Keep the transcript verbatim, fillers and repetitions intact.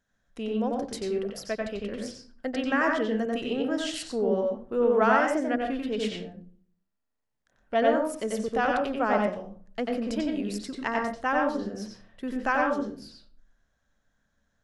the multitude of spectators, and imagine that the English school will rise in reputation. Reynolds is without a rival, and continues to add thousands to thousands.